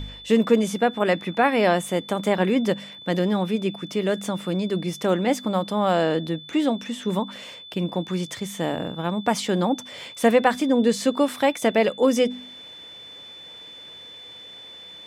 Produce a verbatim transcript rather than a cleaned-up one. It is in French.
Je ne connaissais pas pour la plupart et euh, cet interlude m'a donné envie d'écouter l'Ode symphonie d'Augusta Holmès qu'on entend euh, de plus en plus souvent, qui est une compositrice euh, vraiment passionnante. Ça fait partie donc de ce coffret qui s'appelle Oser.